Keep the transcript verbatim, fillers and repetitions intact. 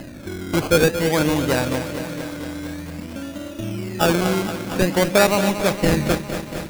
Ustedes como en un llano. Ahí se encontraba mucha gente